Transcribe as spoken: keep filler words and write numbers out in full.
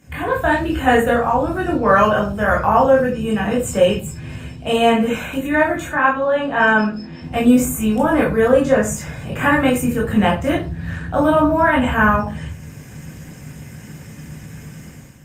kind of fun because they're all over the world. They're all over the United States. And if you're ever traveling um, and you see one, it really just, it kind of makes you feel connected a little more, and how